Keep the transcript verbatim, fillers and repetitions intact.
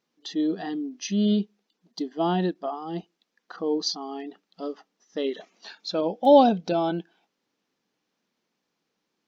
two m g divided by cosine of theta. So all I've done